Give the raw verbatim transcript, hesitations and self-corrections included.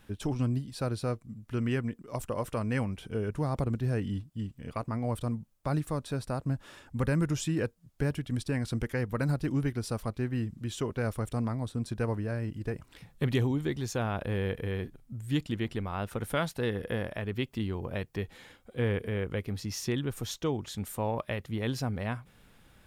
to tusind og ni, så er det så blevet mere ofte og oftere nævnt. Du har arbejdet med det her i, i ret mange år efterhånden. Bare lige for til at starte med, hvordan vil du sige, at bæredygtige investeringer som begreb, hvordan har det udviklet sig fra det, vi, vi så der for efterhånden mange år siden, til der, hvor vi er i, i dag? Jamen, det har udviklet sig øh, øh, virkelig, virkelig meget. For det første øh, er det vigtigt jo, at øh, øh, hvad kan man sige, selve forståelsen for, at vi alle sammen er